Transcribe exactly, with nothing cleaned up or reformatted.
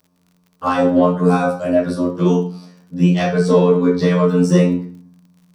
I want to have an episode two, the episode with Jayawardhan Singh.